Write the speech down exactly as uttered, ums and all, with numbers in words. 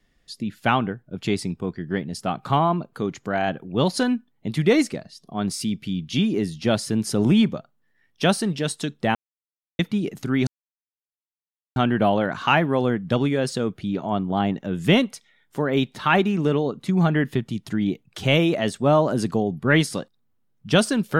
the founder of chasing poker greatness dot com, Coach Brad Wilson. And today's guest on C P G is Justin Saliba. Justin just took down a five thousand three hundred dollars high roller W S O P online event for a tidy little two hundred fifty-three thousand as well as a gold bracelet. Justin first